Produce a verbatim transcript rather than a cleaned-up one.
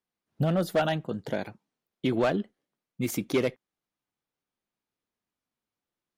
No nos van a encontrar. Igual, ni siquiera